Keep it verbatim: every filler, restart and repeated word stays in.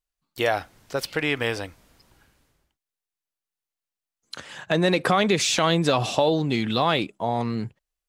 Yeah, that's pretty amazing. And then it kind of shines a whole new light on